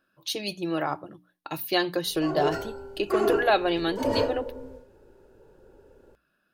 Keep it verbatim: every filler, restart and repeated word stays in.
rocce vi dimoravano, a fianco ai soldati che controllavano e mantenevano